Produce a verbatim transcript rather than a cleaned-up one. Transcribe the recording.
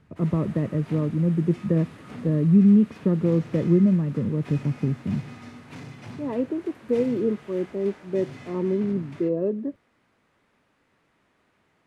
about that as well, you know, the, the, the unique struggles that women migrant workers are facing. Yeah, I think it's very important that um, we build